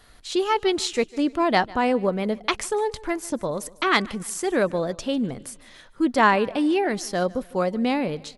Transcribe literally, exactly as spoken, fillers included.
She had been strictly brought up by a woman of excellent principles and considerable attainments, who died a year or so before the marriage.